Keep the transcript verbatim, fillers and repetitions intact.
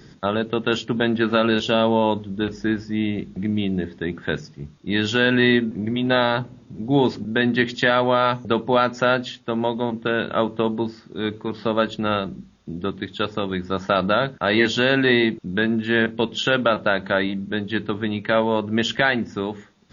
ale to też tu będzie zależało od decyzji gminy w tej kwestii. Jeżeli gmina Głódzk będzie chciała dopłacać, to mogą ten autobus kursować na dotychczasowych zasadach, a jeżeli będzie potrzeba taka i będzie to wynikało od mieszkańców